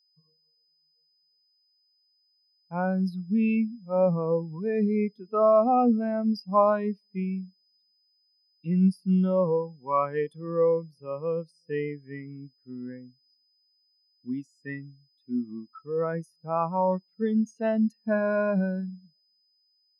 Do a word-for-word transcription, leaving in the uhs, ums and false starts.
As we await the Lamb's high feast, in snow-white robes of saving grace, we sing to Christ our Prince and Head.